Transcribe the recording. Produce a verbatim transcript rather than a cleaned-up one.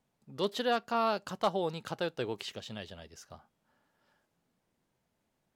どちらか片方に偏った動きしかしないじゃないですか。